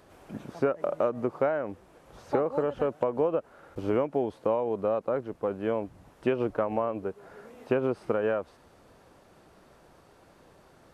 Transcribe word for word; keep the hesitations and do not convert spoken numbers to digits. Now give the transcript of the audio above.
Все, отдыхаем. Все погода, хорошо, да? Погода. Живем по уставу, да, также подъем. Те же команды, те же строя.